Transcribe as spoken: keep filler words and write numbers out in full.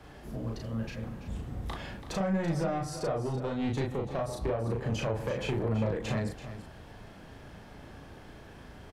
for telemetry. Tony's asked, uh, will the new G four Plus be able to control factory automatic chains?